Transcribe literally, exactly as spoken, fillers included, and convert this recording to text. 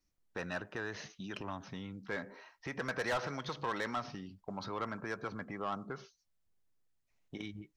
tener que decirlo, sí. Te, sí, te meterías en muchos problemas y como seguramente ya te has metido antes. Y